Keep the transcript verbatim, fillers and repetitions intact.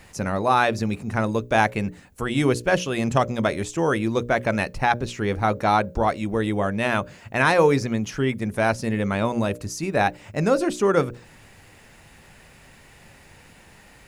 in our lives, and we can kind of look back, and for you especially in talking about your story, you look back on that tapestry of how God brought you where you are now. And I always am intrigued and fascinated in my own life to see that. And those are sort of